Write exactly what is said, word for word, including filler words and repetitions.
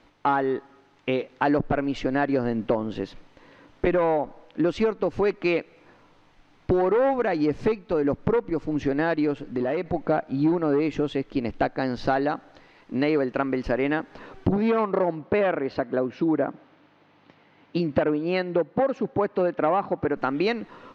al, eh, a los permisionarios de entonces. Pero lo cierto fue que por obra y efecto de los propios funcionarios de la época, y uno de ellos es quien está acá en sala, Ney Beltrán Beltzarena, pudieron romper esa clausura, interviniendo por sus puestos de trabajo, pero también